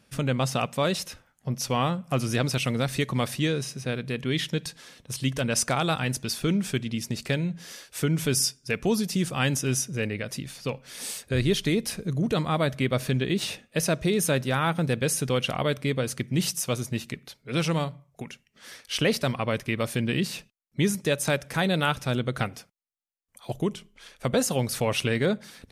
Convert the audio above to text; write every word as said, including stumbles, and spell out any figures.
von der Masse abweicht. Und zwar, also Sie haben es ja schon gesagt, vier Komma vier ist, ist ja der Durchschnitt. Das liegt an der Skala eins bis fünf, für die, die es nicht kennen. fünf ist sehr positiv, eins ist sehr negativ. So, hier steht, gut am Arbeitgeber finde ich, S A P ist seit Jahren der beste deutsche Arbeitgeber. Es gibt nichts, was es nicht gibt. Das ist ja schon mal gut. Schlecht am Arbeitgeber finde ich, mir sind derzeit keine Nachteile bekannt. Auch gut. Verbesserungsvorschläge.